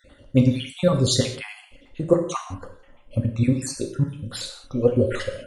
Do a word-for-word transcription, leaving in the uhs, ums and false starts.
In the beginning of the same day, he got drunk and used the drinks to a lecture.